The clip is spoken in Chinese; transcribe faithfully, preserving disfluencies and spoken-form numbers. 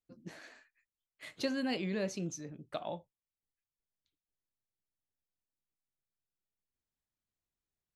就是那个娱乐性质很高。